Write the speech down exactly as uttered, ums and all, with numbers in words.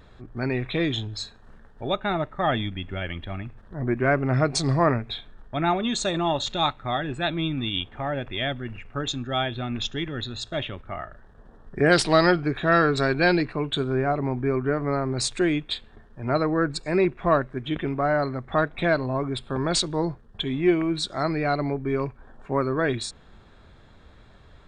Many occasions. Well, what kind of a car you be driving, Tony? I'll be driving a Hudson Hornet. Well, now, when you say an all-stock car, does that mean the car that the average person drives on the street, or is it a special car? Yes, Leonard, the car is identical to the automobile driven on the street. In other words, any part that you can buy out of the part catalog is permissible to use on the automobile for the race.